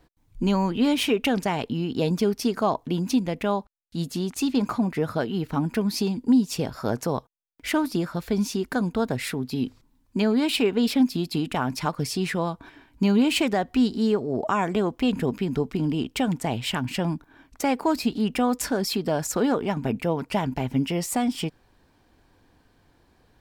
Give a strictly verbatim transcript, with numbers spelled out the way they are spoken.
纽约市正在与研究机构、邻近的州以及疾病控制和预防中心密切合作，收集和分析更多的数据。纽约市卫生局局长乔克西说，纽约市的 B 一五二六 变种病毒病例正在上升，在过去一周测序的所有样本中占 百分之三十。